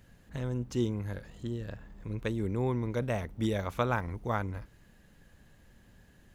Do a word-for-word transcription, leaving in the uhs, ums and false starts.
ให้มันจริงเหอะเฮียมึงไปอยู่นู่นมึงก็แดกเบียร์กับฝรั่งทุกวันน่ะ